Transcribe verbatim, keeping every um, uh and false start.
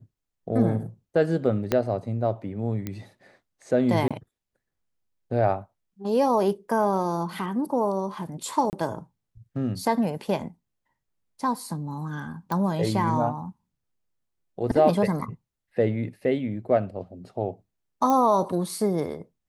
我嗯，在日本比较少听到比目鱼生鱼片。对，对啊。还有一个韩国很臭的嗯，生鱼片，叫什么啊？等我一鲱鱼吗？下哦。我知嗯，道鲱你说什么？鲱鱼鲱鱼罐头很臭。哦，不是，